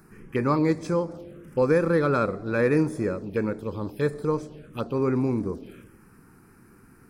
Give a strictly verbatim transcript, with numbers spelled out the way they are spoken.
que nos han hecho poder regalar la herencia de nuestros ancestros a todo el mundo.